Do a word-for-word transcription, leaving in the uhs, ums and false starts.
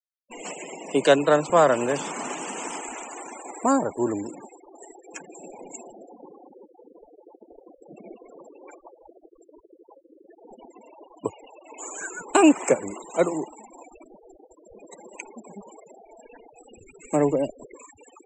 Ikan transparan, guys. Marah gulung. Angkat. Aduh. Marah buka.